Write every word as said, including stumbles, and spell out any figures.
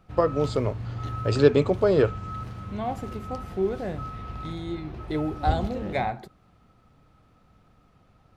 bagunça, não. Mas ele é bem companheiro. Nossa, que fofura. E eu amo gato.